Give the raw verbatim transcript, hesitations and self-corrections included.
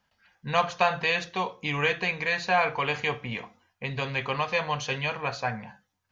No obstante esto, Irureta ingresa al Colegio Pío, en donde conoce a Monseñor Lasagna.